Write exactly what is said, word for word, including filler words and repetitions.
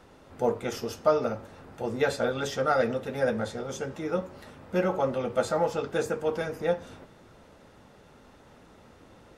porque su espalda podía salir lesionada y no tenía demasiado sentido, pero cuando le pasamos el test de potencia